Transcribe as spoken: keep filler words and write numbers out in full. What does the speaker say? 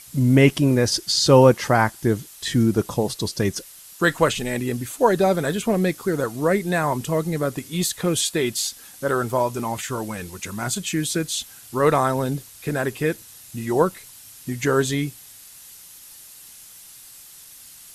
making this so attractive to the coastal states? Great question, Andy. And before I dive in, I just want to make clear that right now I'm talking about the East Coast states that are involved in offshore wind, which are Massachusetts, Rhode Island, Connecticut, New York, New Jersey,